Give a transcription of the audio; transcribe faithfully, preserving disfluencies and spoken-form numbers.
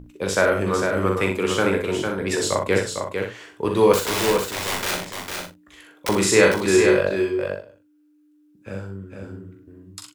eller så här, hur, man, hur man tänker och känner kring vissa saker, saker. Och då, och då om vi ser att du, du um, um,